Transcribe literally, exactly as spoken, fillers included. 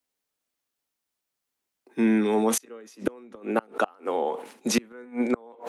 うん、面白いし、どんどんなんかあの自分の